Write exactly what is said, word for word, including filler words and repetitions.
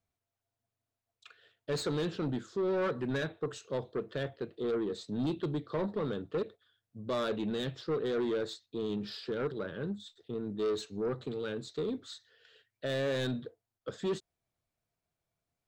As I mentioned before, the networks of protected areas need to be complemented by the natural areas in shared lands, in these working landscapes. And a few